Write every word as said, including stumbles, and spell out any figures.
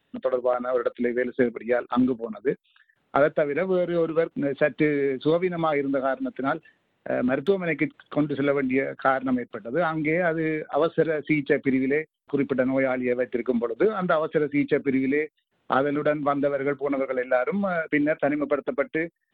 தொடர்பான ஒரு இடத்துல வேலை செய்யப்படியால் அங்கு போனது. அதை தவிர வேறு ஒருவர் சற்று சுகவீனமாக இருந்த காரணத்தினால் மருத்துவமனைக்கு கொண்டு செல்ல வேண்டிய காரணம் ஏற்பட்டது. அங்கே அது அவசர சிகிச்சை பிரிவிலே குறிப்பிட்ட நோயாளியை வைத்திருக்கும் பொழுது அந்த அவசர சிகிச்சை பிரிவிலே அதனுடன் வந்தவர்கள் போனவர்கள் எல்லாரும் பின்னர் தனிமைப்படுத்தப்பட்டு